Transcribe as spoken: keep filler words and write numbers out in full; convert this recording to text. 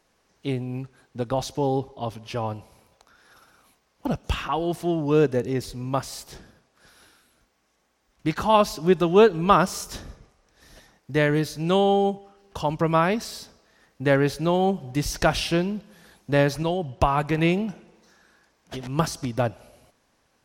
in the Gospel of John. What a powerful word that is, must. Because with the word must, there is no compromise, there is no discussion, there is no bargaining. It must be done.